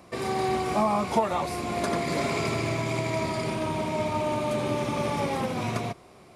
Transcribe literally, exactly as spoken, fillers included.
Uh, courthouse.